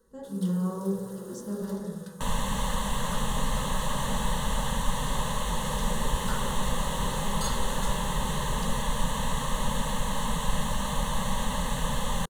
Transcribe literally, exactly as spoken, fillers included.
But now it was no better.